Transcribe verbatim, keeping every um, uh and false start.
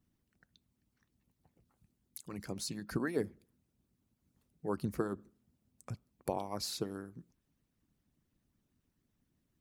When it comes to your career, working for a boss or